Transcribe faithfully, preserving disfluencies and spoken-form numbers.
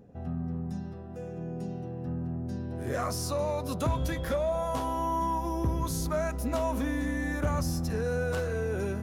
Jasot dotykou, svet nový rastie.